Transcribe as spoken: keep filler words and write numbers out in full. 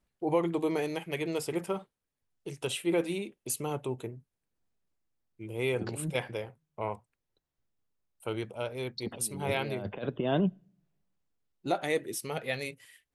وبرضه بما ان احنا جبنا سيرتها، التشفيرة دي اسمها توكن، اللي هي توكن. المفتاح ده يعني اه. فبيبقى ايه، بيبقى اسمها اللي هي يعني. كارت يعني. لا هي باسمها يعني.